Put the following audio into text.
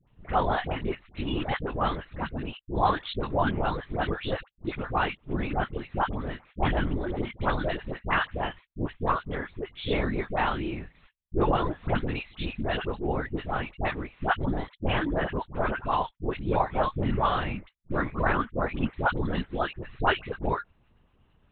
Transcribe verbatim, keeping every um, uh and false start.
Gullah and his team at the Wellness Company launched the One Wellness membership to provide free monthly supplements and unlimited telemedicine access with doctors that share your values. The Wellness Company's Chief Medical Board designed every supplement and medical protocol with your health in mind. From groundbreaking supplements like the Spike Support